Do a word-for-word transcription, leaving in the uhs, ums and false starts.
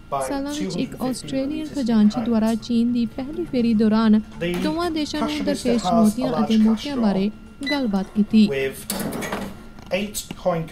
ਸਾਲਾਂ ਵਿੱਚ ਇੱਕ ਆਸਟ੍ਰੇਲੀਅਨ ਖਜ਼ਾਨਚੀ ਦੁਆਰਾ ਚੀਨ ਦੀ ਪਹਿਲੀ ਫੇਰੀ ਦੌਰਾਨ ਦੋਵਾਂ ਦੇਸ਼ਾਂ ਨੂੰ ਦਰਪੇਸ਼ ਚੁਣੌਤੀਆਂ ਅਤੇ ਮੌਕਿਆਂ ਬਾਰੇ ਗੱਲਬਾਤ ਕੀਤੀ।